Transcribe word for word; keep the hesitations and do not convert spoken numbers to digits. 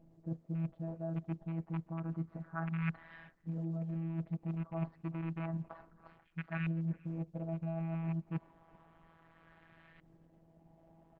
Két porodice hány, jó četiri horski dirigent, i tam je prva